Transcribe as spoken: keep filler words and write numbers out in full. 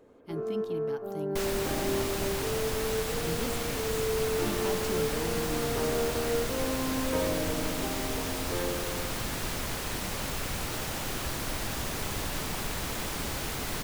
and thinking about things. In this case, he had to abandon the